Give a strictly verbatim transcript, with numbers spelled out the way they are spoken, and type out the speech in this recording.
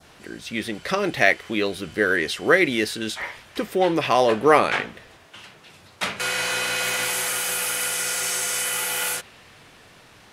using contact wheels of various radiuses to form the hollow grind.